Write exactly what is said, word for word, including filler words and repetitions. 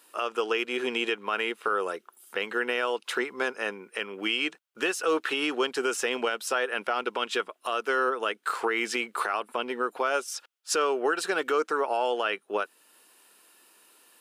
of the lady who needed money for like fingernail treatment and, and weed. This O P went to the same website and found a bunch of other like crazy crowdfunding requests. So we're just going to go through all like what